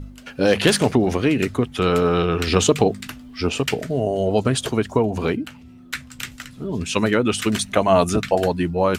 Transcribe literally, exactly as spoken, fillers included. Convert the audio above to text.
Euh, qu'est-ce qu'on peut ouvrir? Écoute, euh, je sais pas. Je sais pas. On va bien se trouver de quoi ouvrir. On est sûrement capable de se trouver une petite commandite pour avoir des boîtes